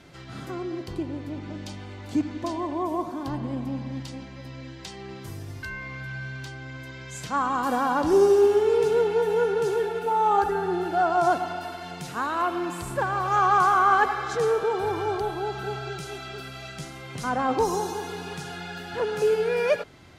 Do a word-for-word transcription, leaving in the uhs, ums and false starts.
함께 기뻐하네. 사랑은 모든 것 감싸주고 바라고 믿